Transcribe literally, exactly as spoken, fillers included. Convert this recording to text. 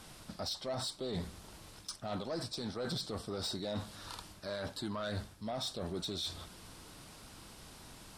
a Strathspey. And I'd like to change register for this again uh, to my master, which is